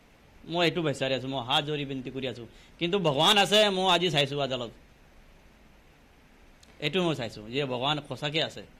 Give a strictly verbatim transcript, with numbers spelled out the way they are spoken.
মই এইটো বিচাৰি আছোঁ মই হাত জৰি বিনতি কৰি আছোঁ কিন্তু ভগৱান আছে মই আজি চাইছোঁ আদালত এইটো মই চাইছোঁ যে ভগৱান সঁচাকৈ আছে